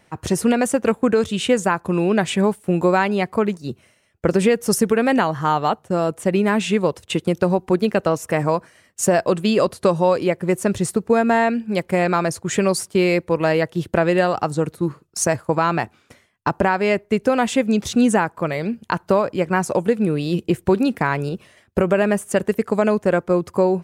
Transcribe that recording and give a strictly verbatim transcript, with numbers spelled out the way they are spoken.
A přesuneme se trochu do říše zákonů našeho fungování jako lidí. Protože co si budeme nalhávat, celý náš život, včetně toho podnikatelského, se odvíjí od toho, jak věcem přistupujeme, jaké máme zkušenosti, podle jakých pravidel a vzorců se chováme. A právě tyto naše vnitřní zákony a to, jak nás ovlivňují i v podnikání, probereme s certifikovanou terapeutkou